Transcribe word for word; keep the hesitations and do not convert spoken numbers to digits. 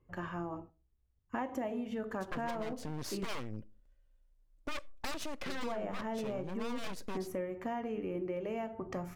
kahawa. Hata hivyo, kakao ilikuwa ya hali ya juu na serikali iliendelea kutafuta